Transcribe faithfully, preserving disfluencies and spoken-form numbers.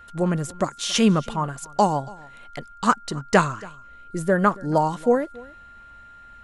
woman has brought shame upon us all, and ought to die. Is there not law for it?